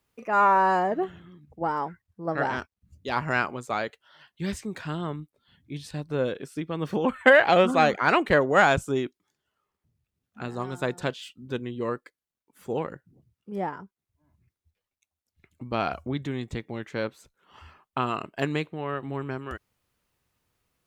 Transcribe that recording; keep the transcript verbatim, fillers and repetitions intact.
God. Wow. Love her that. Aunt, yeah, her aunt was like, you guys can come. You just have to sleep on the floor. I was like, I don't care where I sleep. As long as I touch the New York floor. Yeah. But we do need to take more trips. Um, and make more more memories.